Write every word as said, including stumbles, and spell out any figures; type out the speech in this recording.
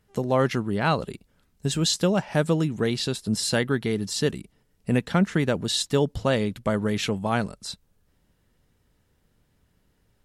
the larger reality. This was still a heavily racist and segregated city, in a country that was still plagued by racial violence.